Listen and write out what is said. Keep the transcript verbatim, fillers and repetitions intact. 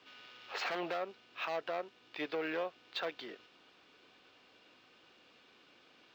상단, 하단, 뒤돌려 차기.